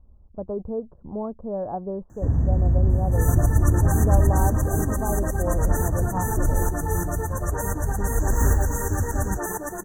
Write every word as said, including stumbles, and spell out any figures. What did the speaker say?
but they take more care of their sick than of any others, and are lodged and provided for in public hospitals.